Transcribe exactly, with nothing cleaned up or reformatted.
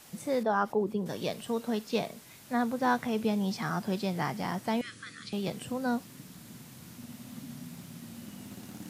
每次都要固定的演出推荐。那不知道 K 编你想要推荐大家三月份哪些演出呢？